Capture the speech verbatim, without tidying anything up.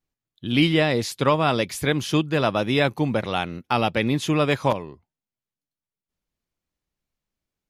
L'illa es troba a l'extrem sud de la badia Cumberland, a la península de Hall.